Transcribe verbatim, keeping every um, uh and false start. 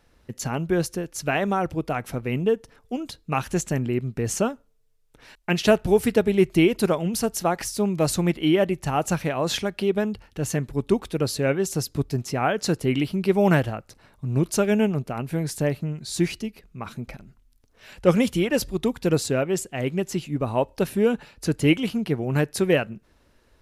Eine Zahnbürste zweimal pro Tag verwendet und macht es dein Leben besser? Anstatt Profitabilität oder Umsatzwachstum war somit eher die Tatsache ausschlaggebend, dass ein Produkt oder Service das Potenzial zur täglichen Gewohnheit hat und Nutzerinnen unter Anführungszeichen süchtig machen kann. Doch nicht jedes Produkt oder Service eignet sich überhaupt dafür, zur täglichen Gewohnheit zu werden.